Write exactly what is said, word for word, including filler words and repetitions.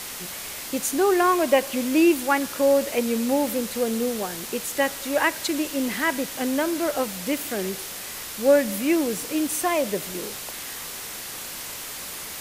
It's no longer that you leave one code and you move into a new one. It's that you actually inhabit a number of different worldviews inside of you.